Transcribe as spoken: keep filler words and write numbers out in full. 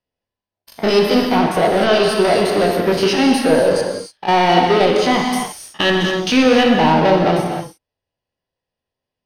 I mean, think about it. When I used to, I used to work for British Home Stores, uh, we ate chefs. And do you remember when